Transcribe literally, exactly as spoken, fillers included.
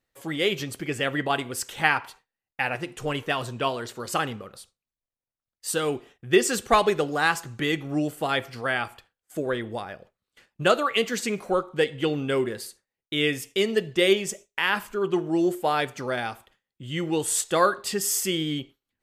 free agents because everybody was capped at, I think, twenty thousand dollars for a signing bonus. So this is probably the last big Rule five draft for a while. Another interesting quirk that you'll notice is in the days after the Rule five draft, you will start to see